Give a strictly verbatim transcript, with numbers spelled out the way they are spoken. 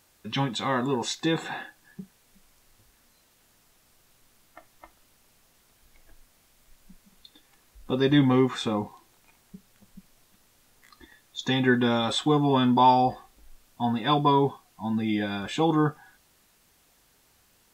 The joints are a little stiff. But they do move, so standard uh, swivel and ball on the elbow, on the uh, shoulder.